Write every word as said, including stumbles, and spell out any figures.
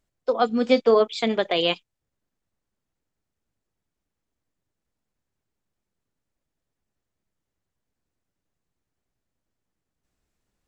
तो अब मुझे दो ऑप्शन बताइए।